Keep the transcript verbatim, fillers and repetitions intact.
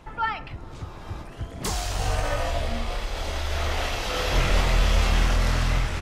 Flank!